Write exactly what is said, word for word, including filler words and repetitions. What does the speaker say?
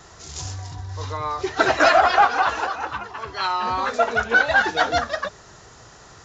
Poga. Poga.